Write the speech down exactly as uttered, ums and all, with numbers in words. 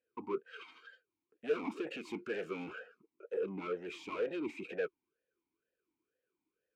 But yeah, I think it's a bit of a, a nervous signing if you can have